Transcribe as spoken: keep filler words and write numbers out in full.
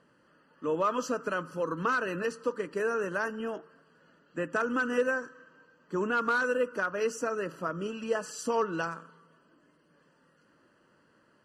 lo vamos a transformar en esto que queda del año de tal manera que una madre cabeza de familia sola